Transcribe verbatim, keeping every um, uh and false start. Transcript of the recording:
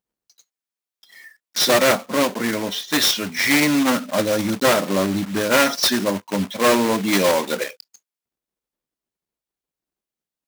Sarà proprio lo stesso Jin ad aiutarla a liberarsi dal controllo di Ogre.